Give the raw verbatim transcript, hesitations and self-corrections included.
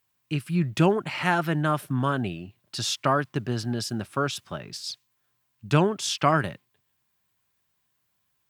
if you don't have enough money to start the business in the first place, don't start it.